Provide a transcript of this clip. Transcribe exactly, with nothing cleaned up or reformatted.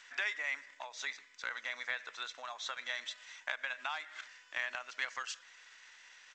day game all season. So every game we've had up to this point, all seven games, have been at night, and uh, this will be our first